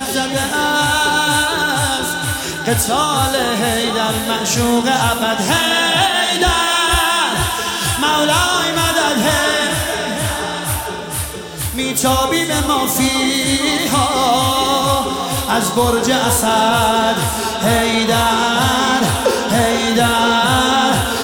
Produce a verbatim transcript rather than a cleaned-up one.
زده است قتال حیدر معشوق ابد حیدر مولای مدد حیدر میتابی به مافیها از برج اسد حیدر حیدر